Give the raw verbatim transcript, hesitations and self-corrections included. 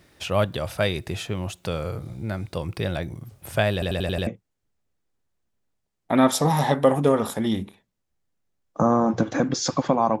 és adja a fejét, és ő most nem tudom, tényleg fejlele. انا بصراحة احب اروح دول الخليج. اه انت بتحب الثقافة العربية